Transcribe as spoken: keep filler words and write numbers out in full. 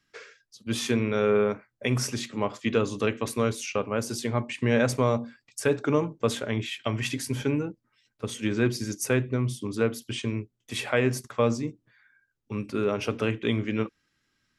so ein bisschen äh, ängstlich gemacht, wieder so direkt was Neues zu starten, weißt du? Deswegen habe ich mir erstmal die Zeit genommen, was ich eigentlich am wichtigsten finde, dass du dir selbst diese Zeit nimmst und selbst ein bisschen dich heilst quasi und äh, anstatt direkt irgendwie eine